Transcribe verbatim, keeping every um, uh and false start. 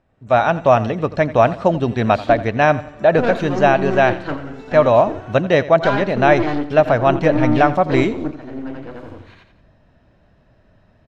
và an toàn lĩnh vực thanh toán không dùng tiền mặt tại Việt Nam đã được các chuyên gia đưa ra. Theo đó, vấn đề quan trọng nhất hiện nay là phải hoàn thiện hành lang pháp lý